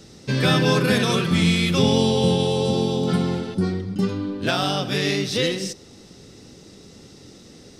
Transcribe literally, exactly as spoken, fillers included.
Que aborre el olvido, la belleza.